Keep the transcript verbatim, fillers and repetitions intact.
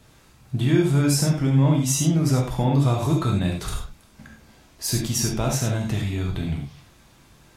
Dieu veut simplement ici nous apprendre à reconnaître ce qui se passe à l'intérieur de nous.